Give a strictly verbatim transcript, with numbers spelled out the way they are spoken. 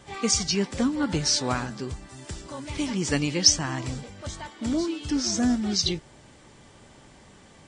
esse dia tão abençoado. Feliz aniversário. Muitos anos de